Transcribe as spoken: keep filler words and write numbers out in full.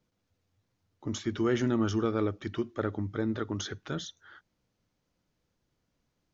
Constitueix una mesura de l'aptitud per a comprendre conceptes?